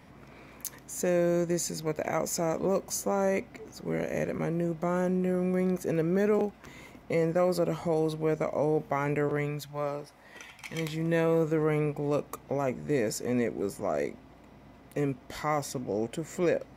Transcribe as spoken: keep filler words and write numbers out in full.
So this is what the outside looks like. It's where I added my new binder rings in the middle, and those are the holes where the old binder rings was. And as you know, the ring looked like this, and it was like impossible to flip.